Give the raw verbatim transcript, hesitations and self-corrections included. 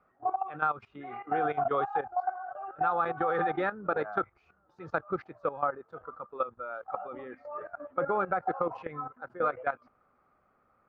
and now she really enjoys it. And now I enjoy it again, but yeah. it took, since I pushed it so hard, it took a couple of uh, couple of years. Yeah. But going back to coaching, I feel like that